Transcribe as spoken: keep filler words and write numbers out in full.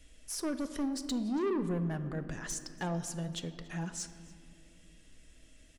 sort of things do you remember best? Alice ventured to ask.